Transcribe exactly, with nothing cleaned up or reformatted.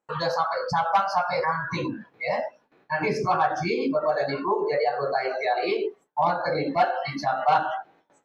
sudah sampai cabang sampai ranting, ya. Nanti setelah haji, Bapak dan Ibu menjadi anggota I T I, mohon terlibat di cabang